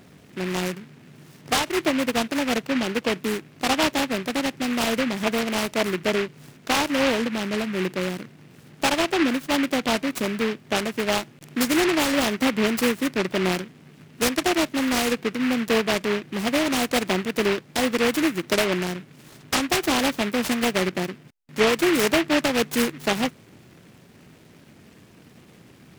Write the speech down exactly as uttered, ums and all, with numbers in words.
నాయుడు రాత్రి తొమ్మిది గంటల వరకు మందు కొట్టి తర్వాత వెంకటరత్నం నాయుడు మహాదేవ నాయకర్లిద్దరూ కారులో ఓల్డ్ మండలం వెళ్లిపోయారు. తర్వాత మునిస్వామితో పాటు చందు, దండశివ మిగిలిన వాళ్ళు అంతా భోంచేసి పడుకున్నారు. వెంకటరత్నం నాయుడు కుటుంబంతో పాటు మహాదేవ నాయకర్ దంపతులు ఐదు రోజులు ఇక్కడే ఉన్నారు. అంతా చాలా సంతోషంగా గడిపారు. రోజు ఏదో పూట వచ్చి సహ